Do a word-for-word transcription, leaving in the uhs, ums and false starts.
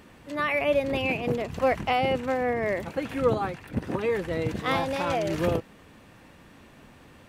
Not right in there in forever. I think you were like Claire's age last I know. time you wrote.